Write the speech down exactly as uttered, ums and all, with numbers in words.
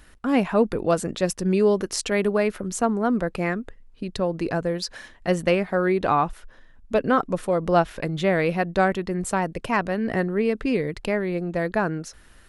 "I hope it wasn't just a mule that strayed away from some lumber camp," he told the others as they hurried off, but not before Bluff and Jerry had darted inside the cabin and reappeared carrying their guns.